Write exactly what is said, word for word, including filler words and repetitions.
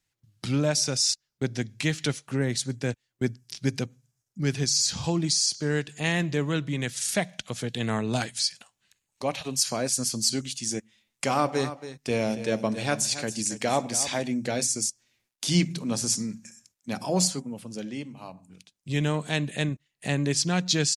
bless us with the gift of grace, with the with with the with His Holy Spirit, and there will be an effect of it in our lives. You know? Gott hat uns verheißen, dass uns wirklich diese Gabe der der Barmherzigkeit, diese Gabe des Heiligen Geistes gibt und dass es ein, eine Auswirkung auf unser Leben haben wird. You know, and and and it's not just